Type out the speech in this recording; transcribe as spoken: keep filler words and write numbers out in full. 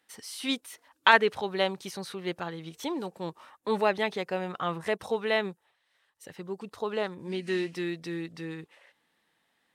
suite à des problèmes qui sont soulevés par les victimes. Donc, on, on voit bien qu'il y a quand même un vrai problème. Ça fait beaucoup de problèmes, mais de, de, de, de,